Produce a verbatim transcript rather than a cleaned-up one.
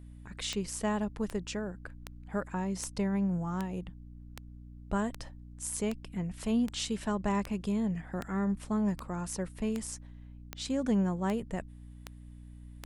Akshi sat up with a jerk, her eyes staring wide. But, sick and faint, she fell back again, her arm flung across her face, shielding the light that